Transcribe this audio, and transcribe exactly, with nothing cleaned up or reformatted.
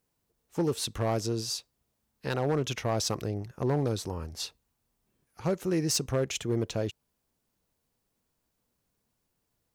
full of surprises, and I wanted to try something along those lines. Hopefully this approach to imitation